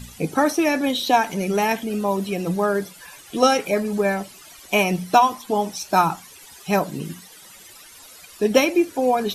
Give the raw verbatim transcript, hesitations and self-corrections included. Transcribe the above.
A person has been shot, and a laughing emoji, and the words blood everywhere and thoughts won't stop. Help me. The day before the